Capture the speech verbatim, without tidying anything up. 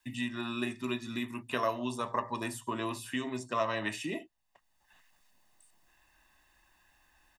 de leitura de livro que ela usa para poder escolher os filmes que ela vai investir?